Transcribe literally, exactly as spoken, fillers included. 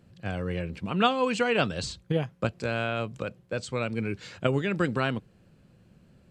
uh, regarding tomorrow. I'm not always right on this. Yeah. But uh, but that's what I'm going to do. Uh, we're going to bring Brian